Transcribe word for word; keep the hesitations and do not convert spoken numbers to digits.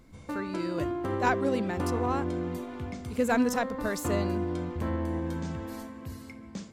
for you, and that really meant a lot because I'm the type of person